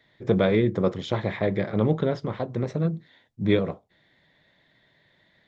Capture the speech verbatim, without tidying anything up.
تبقى ايه، تبقى ترشح لي حاجه. انا ممكن اسمع حد مثلا بيقرا،